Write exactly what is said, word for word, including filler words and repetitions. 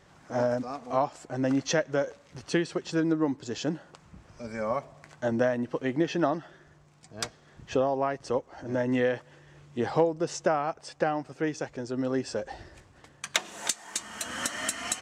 um, off, and then you check that the two switches are in the run position. There they are. And then you put the ignition on. Yeah. Should all light up, and then you you hold the start down for three seconds and release it.